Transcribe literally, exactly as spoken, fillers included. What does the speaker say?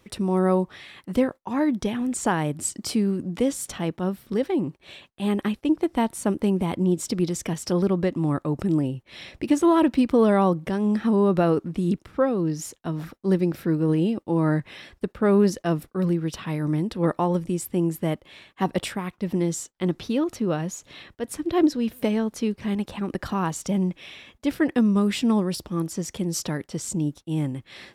tomorrow, there are downsides to this type of living. And I think that that's something that needs to be discussed a little bit more openly, because a lot of people are all gung-ho about the pros of living frugally or the pros of early retirement or all of these things that have attractiveness and appeal to us. But sometimes we fail to kind of count the cost, and different emotional responses can start to sneak in.